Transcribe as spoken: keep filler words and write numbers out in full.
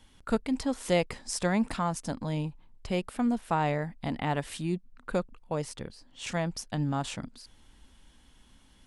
Cook until thick, stirring constantly. Take from the fire and add a few cooked oysters, shrimps, and mushrooms.